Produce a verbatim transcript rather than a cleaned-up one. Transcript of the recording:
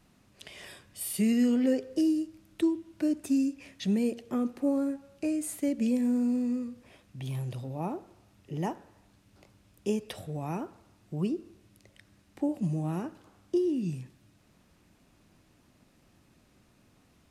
Sur le i tout petit, je mets un point et c'est bien. Bien droit, là, étroit, oui, pour moi, i.